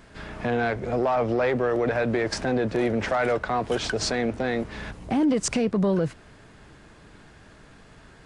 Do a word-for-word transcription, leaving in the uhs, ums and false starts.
And a, a lot of labor would have had to be extended to even try to accomplish the same thing. And it's capable of